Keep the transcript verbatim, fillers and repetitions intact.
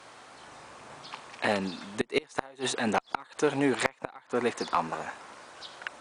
En dit eerste huis is en daarachter, nu recht naar achter, ligt het andere.